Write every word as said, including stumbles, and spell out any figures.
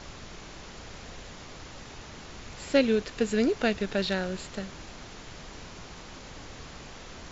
салют позвони папе пожалуйста